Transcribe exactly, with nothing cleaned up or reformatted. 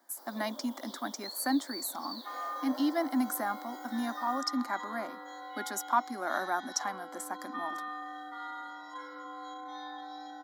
of nineteenth and twentieth century song, and even an example of Neapolitan cabaret, which was popular around the time of the Second World War.